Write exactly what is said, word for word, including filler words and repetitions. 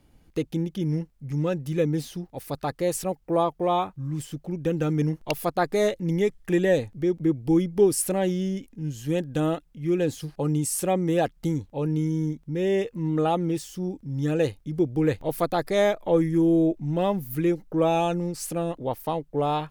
tekniki juman di la mesu ofatakɛ sran kloa-kloa lu sukulu dan-dan menu ofatakɛ niŋe klelɛ be boi bo sran yi nzuen dan yolɛ nsu ɔni sran me atin ɔni me mla mesu nialɛ ibobolɛ ofatakɛ ɔyo man vlen kloa nu sran wafan kloa